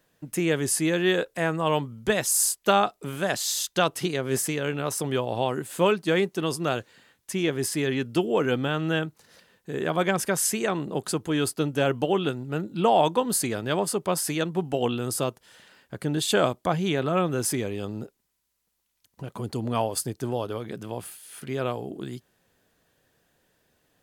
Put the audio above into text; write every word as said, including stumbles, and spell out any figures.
tv-serie, en av de bästa, värsta tv-serierna som jag har följt. Jag är inte någon sån där tv-seriedåre, men eh, jag var ganska sen också på just den där bollen. Men lagom sen. Jag var så pass sen på bollen så att jag kunde köpa hela den där serien. Jag kommer inte ihåg hur många avsnitt det var. Det var, det var flera år.